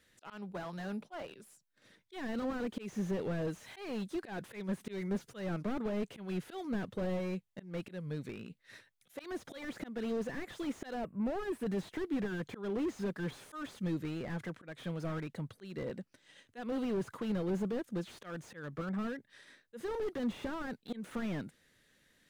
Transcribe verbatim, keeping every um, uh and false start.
on well-known plays. Yeah, in a lot of cases it was, hey, you got famous doing this play on Broadway, can we film that play and make it a movie? Famous Players Company was actually set up more as the distributor to release Zucker's first movie after production was already completed. That movie was Queen Elizabeth, which starred Sarah Bernhardt. The film had been shot in France.